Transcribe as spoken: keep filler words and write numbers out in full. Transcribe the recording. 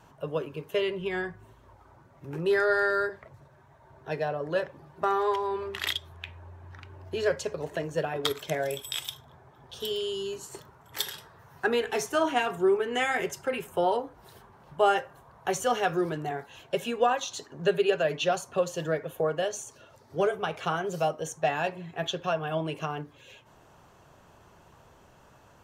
of what you can fit in here. Mirror. I got a lip balm. These are typical things that I would carry. Keys. I mean, I still have room in there. It's pretty full, but I still have room in there. If you watched the video that I just posted right before this, one of my cons about this bag, actually probably my only con,